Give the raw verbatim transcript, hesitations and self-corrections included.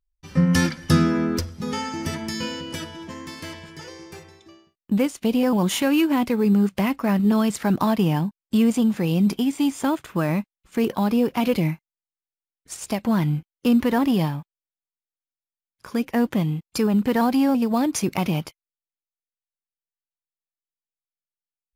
This video will show you how to remove background noise from audio, using free and easy software, Free Audio Editor. Step one. Input audio. Click Open to input audio you want to edit.